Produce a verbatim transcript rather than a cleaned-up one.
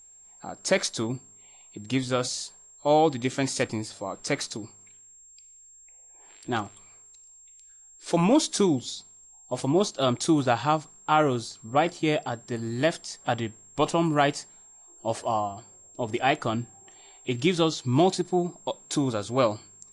our text tool, it gives us all the different settings for our text tool. Now, for most tools, or for most um, tools that have arrows right here at the left, at the bottom right of our of the icon, it gives us multiple tools as well.